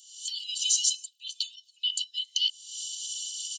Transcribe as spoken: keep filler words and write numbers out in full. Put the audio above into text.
El edificio se convirtió únicamente